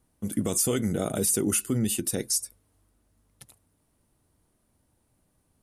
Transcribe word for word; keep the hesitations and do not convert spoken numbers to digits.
und überzeugender als der ursprüngliche Text.